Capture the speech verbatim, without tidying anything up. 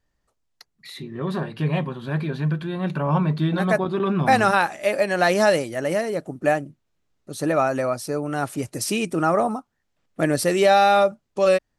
Sí, debo saber quién es, pues tú sabes que yo siempre estoy en el trabajo metido y no Una me cat- acuerdo los bueno, nombres. ajá, eh, bueno, la hija de ella, la hija de ella cumpleaños. Entonces le va, le va a hacer una fiestecita, una broma. Bueno, ese día